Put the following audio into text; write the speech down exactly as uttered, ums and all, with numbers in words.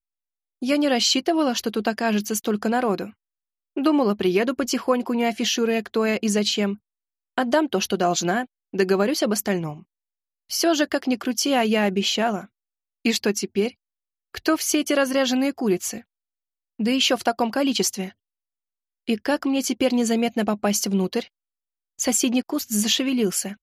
Я не рассчитывала, что тут окажется столько народу. Думала, приеду потихоньку, не афишируя, кто я и зачем. Отдам то, что должна, договорюсь об остальном. Все же, как ни крути, а я обещала. И что теперь? Кто все эти разряженные курицы? Да еще в таком количестве. И как мне теперь незаметно попасть внутрь? Соседний куст зашевелился,